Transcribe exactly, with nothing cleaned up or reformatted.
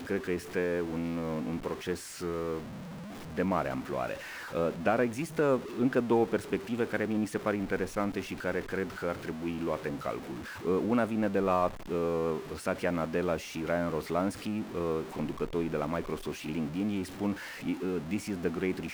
cred că este un, un proces de mare amploare. Dar există încă două perspective care mi se par interesante și care cred că ar trebui luate în calcul. Una vine de la Satya Nadella și Ryan Roslansky, conducătorii de la Microsoft și LinkedIn. Ei spun, this is the great